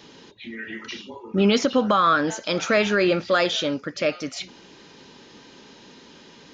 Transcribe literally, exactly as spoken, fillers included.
Municipal bonds and Treasury inflation protected securities.